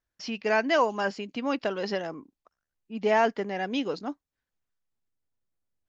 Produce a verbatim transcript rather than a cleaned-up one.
sí, grande o más íntimo y tal vez era ideal tener amigos, ¿no?